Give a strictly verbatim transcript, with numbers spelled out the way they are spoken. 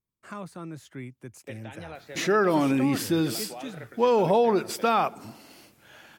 House on the street that stands out. Shirt on, and he says, "Whoa, hold it, stop.